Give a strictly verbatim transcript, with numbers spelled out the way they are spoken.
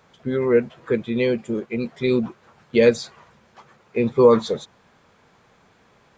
period continued to include jazz influences.